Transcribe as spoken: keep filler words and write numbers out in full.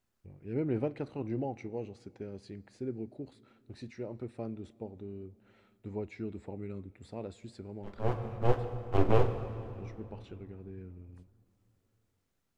Il y a même les vingt-quatre heures du Mans, tu vois, genre c'était euh, c'est une célèbre course. Donc si tu es un peu fan de sport, de, de voiture, de Formule un, de tout ça, la Suisse c'est vraiment un très bon sport. Je peux partir regarder. euh,